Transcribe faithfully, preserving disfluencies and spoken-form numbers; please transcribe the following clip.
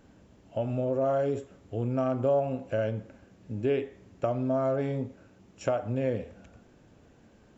Omurice Unadon and Date Tamarind Chutney